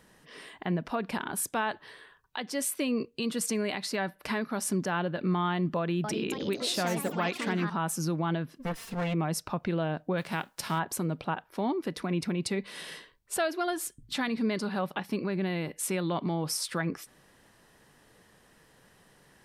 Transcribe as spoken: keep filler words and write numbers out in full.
and the podcast. But I just think, interestingly, actually, I came across some data that MindBody did, which shows that weight training classes are one of the three most popular workout types on the platform for twenty twenty-two. So as well as training for mental health, I think we're going to see a lot more strength